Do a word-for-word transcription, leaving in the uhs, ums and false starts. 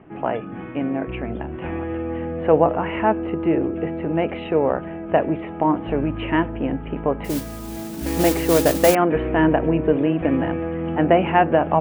play in nurturing that talent. So what I have to do is to make sure that we sponsor, we champion people to make sure that they understand that we believe in them and they have that opportunity.